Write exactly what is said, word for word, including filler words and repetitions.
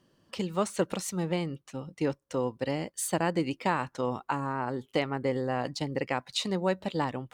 che il vostro prossimo evento di ottobre sarà dedicato al tema del gender gap. Ce ne vuoi parlare un